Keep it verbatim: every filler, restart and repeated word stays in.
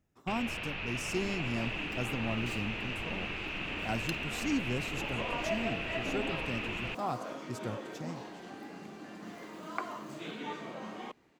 constantly seeing him as the one who's in control. As you perceive this, you start to change. Your circumstances, your thoughts, they start to change.